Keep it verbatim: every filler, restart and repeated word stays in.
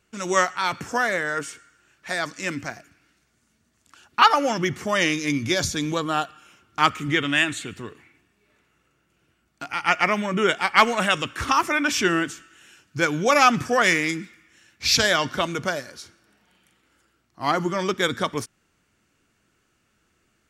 where our prayers have impact. I don't want to be praying and guessing whether or not I can get an answer through. I, I don't want to do that. I, I want to have the confident assurance that what I'm praying shall come to pass. All right, we're going to look at a couple of